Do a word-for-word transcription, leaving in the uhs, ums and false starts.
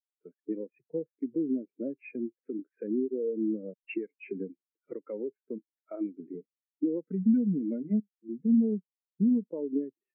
Василковский был назначен, санкционирован Черчиллем, руководством Англии. Но в определенный момент вздумал не выполнять